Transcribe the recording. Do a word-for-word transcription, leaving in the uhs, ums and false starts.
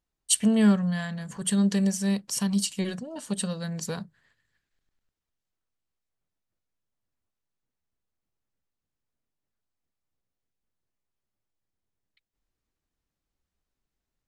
Hiç bilmiyorum yani. Foça'nın denizi, sen hiç girdin mi Foça'da denize?